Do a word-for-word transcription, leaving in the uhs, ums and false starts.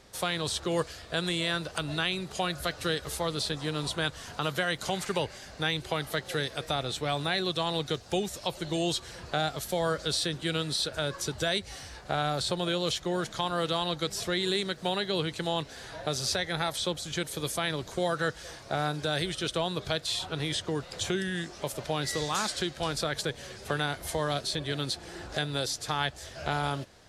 Final score in the end, a nine point victory for the St Eunan's men, and a very comfortable nine point victory at that as well. Niall O'Donnell got both of the goals uh, for St Eunan's uh, today. Uh, some of the other scores: Conor O'Donnell got three. Lee McMonigal, who came on as a second half substitute for the final quarter, and uh, he was just on the pitch and he scored two of the points, the last two points actually for, for uh, St Eunan's in this tie. Um,